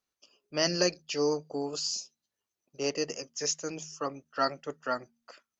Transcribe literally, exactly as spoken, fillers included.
Men like Joe Goose dated existence from trunk to trunk.